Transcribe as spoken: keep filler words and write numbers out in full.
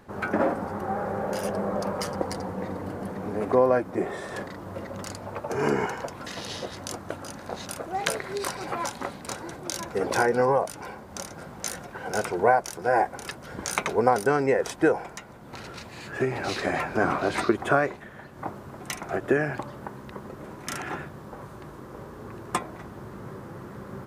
And they go like this. Then tighten her up. And that's a wrap for that. But we're not done yet still. See? Okay, now that's pretty tight. Right there.